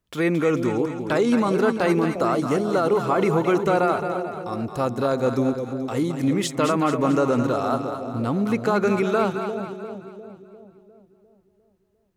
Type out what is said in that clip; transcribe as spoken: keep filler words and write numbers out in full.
ಟ್ರೈನ್ಗಳ್ದು time ಅಂದ್ರ time ಅಂತ ಎಲ್ಲಾರು ಹಾಡಿ ಹೊಗಳ್ತಾರ. ಅಂಥಾದ್ರಾಗದು ಐದ್ ನಿಮಿಷ್ ತಡ ಮಾಡ್ ಬಂದದಂದ್ರ ನಂಬ್ಲಿಕ್ಕಾಗಂಗಿಲ್ಲ.